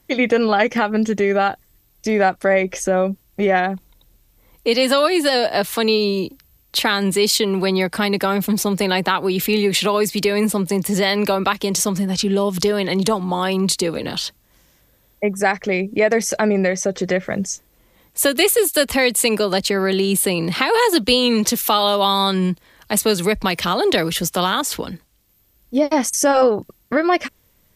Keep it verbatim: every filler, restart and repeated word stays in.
really didn't like having to do that, do that break. So yeah. It is always a, a funny transition when you're kind of going from something like that where you feel you should always be doing something to then going back into something that you love doing and you don't mind doing it. Exactly. Yeah, there's I mean there's such a difference. So this is the third single that you're releasing. How has it been to follow on, I suppose, Rip My Calendar, which was the last one? Yeah, so Rip My Calendar